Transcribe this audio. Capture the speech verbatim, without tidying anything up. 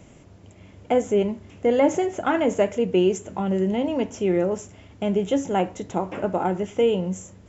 As in, the lessons aren't exactly based on the learning materials and they just like to talk about other things.